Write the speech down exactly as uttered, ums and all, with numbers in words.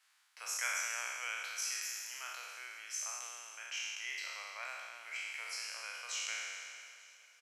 Das ganze Jahr über interessiert sich niemand dafür, wie es anderen Menschen geht, aber Weihnachten möchten plötzlich alle etwas spenden.